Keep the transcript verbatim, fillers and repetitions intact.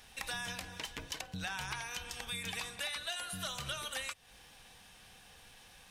La Virgen de los Dolores.